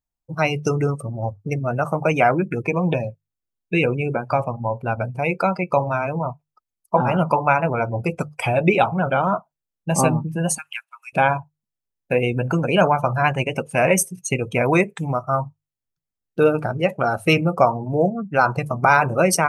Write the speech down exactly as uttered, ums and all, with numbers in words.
Hay tương đương phần một nhưng mà nó không có giải quyết được cái vấn đề. Ví dụ như bạn coi phần một là bạn thấy có cái con ma, đúng không? Không hẳn là À. con ma, nó gọi là một cái thực thể bí ẩn nào đó, nó xâm Ờ. nó xâm nhập vào người ta. Thì mình cứ nghĩ là qua phần hai thì cái thực thể đấy s sẽ được giải quyết, nhưng mà hông. Tôi cảm giác là phim nó còn muốn làm thêm phần ba nữa hay sao?